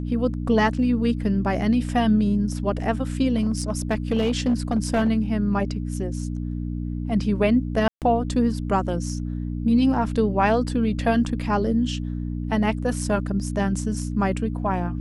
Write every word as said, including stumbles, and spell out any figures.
He would gladly weaken by any fair means whatever feelings or speculations concerning him might exist. And he went therefore to his brothers, meaning after a while to return to Kellynch and act as circumstances might require.